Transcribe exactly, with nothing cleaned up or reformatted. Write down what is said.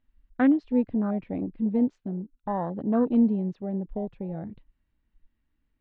Earnest reconnoitering convinced them all that no Indians were in the poultry yard.